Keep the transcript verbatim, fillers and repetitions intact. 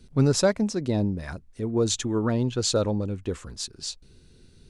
When the seconds again met, it was to arrange a settlement of differences.